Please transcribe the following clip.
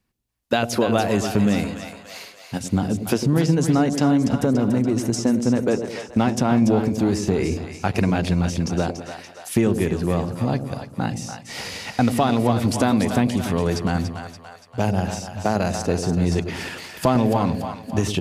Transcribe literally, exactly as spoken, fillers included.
That's what That's that what is that for is me. That's not, for some reason it's nighttime. I don't know, maybe it's the synth in it, but nighttime walking through a city. I can imagine listening to that. Feel good as well. I like that. Nice. And the final one from Stanley. Thank you for all these, man. Badass, badass taste in music. Final one. This